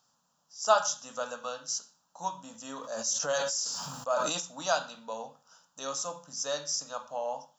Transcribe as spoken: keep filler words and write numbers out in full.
Such developments could be viewed as threats, but if we are nimble, they also present Singapore